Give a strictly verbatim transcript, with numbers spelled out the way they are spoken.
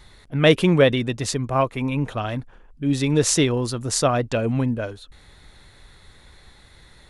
and making ready the disembarking incline, losing the seals of the side dome windows.